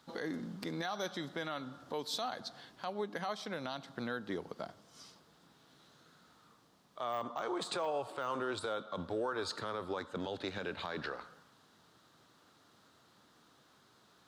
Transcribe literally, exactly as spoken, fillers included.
Now that you've been on both sides, how would how should an entrepreneur deal with that? Um, I always tell founders that a board is kind of like the multi-headed hydra.